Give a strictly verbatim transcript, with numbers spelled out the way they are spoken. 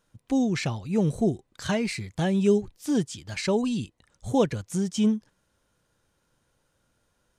不少用户开始担忧自己的收益或者资金